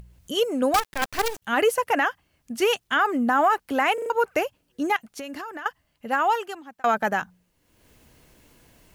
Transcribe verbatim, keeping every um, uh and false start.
ᱤᱧ ᱱᱚᱶᱟ ᱠᱟᱛᱷᱟ ᱨᱮᱧ ᱟᱹᱲᱤᱥ ᱟᱠᱟᱱᱟ ᱡᱮ ᱟᱢ ᱱᱟᱶᱟ ᱠᱞᱟᱭᱮᱱᱴ ᱵᱟᱵᱚᱫᱛᱮ ᱤᱧᱟᱹᱜ ᱪᱮᱸᱜᱷᱟᱣᱱᱟ ᱨᱟᱣᱟᱞ ᱜᱮᱢ ᱦᱟᱛᱟᱣ ᱟᱠᱟᱫᱟ ᱾